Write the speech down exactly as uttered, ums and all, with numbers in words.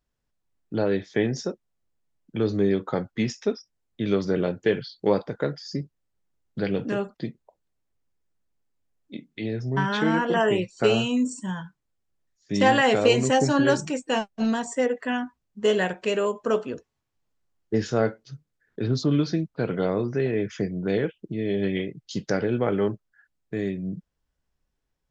La defensa, los mediocampistas y los delanteros, o atacantes, sí, delanteros, No. sí. Y, y es muy chévere Ah, la porque cada, defensa. O sea, sí, la cada uno defensa son los cumple. que están más cerca del arquero propio. Exacto. Esos son los encargados de defender y de quitar el balón. Eh,